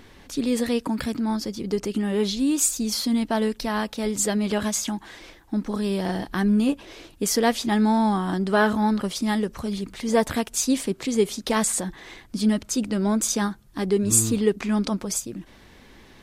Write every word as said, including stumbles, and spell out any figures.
utiliserait concrètement ce type de technologie? Si ce n'est pas le cas, quelles améliorations on pourrait euh, amener? Et cela, finalement, euh, doit rendre au final le produit plus attractif et plus efficace d'une optique de maintien à domicile mmh. le plus longtemps possible.